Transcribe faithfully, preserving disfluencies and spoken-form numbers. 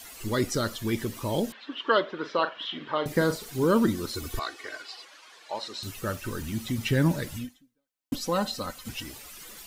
The White Sox Wake-Up Call. Subscribe to the Sox Machine Podcast wherever you listen to podcasts. Also subscribe to our YouTube channel at youtube dot com slash Sox Machine.